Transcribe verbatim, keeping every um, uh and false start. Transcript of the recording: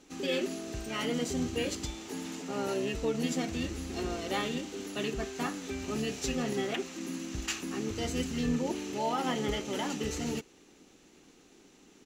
तेल, आलं लसूण पेस्ट, हे फोडणीसाठी राई, कढीपत्ता व मिरची घालणार आहे आणि तसेच लिंबू ओवा घालणार आहे थोडा, बेसन